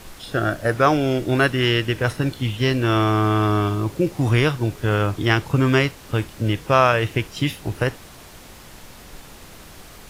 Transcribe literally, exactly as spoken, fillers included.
Eh ben, on, on a des, des personnes qui viennent euh, concourir, donc euh, il y a un chronomètre qui n'est pas effectif en fait.